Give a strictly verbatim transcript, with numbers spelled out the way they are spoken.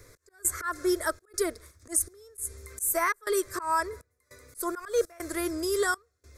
have been acquitted. This means Saif Ali Khan, Sonali Bendre, Neelam